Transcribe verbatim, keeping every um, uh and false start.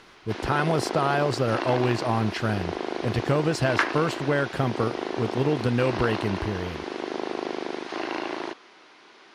with timeless styles that are always on trend. And Tecovas has first wear comfort with little to no break-in period.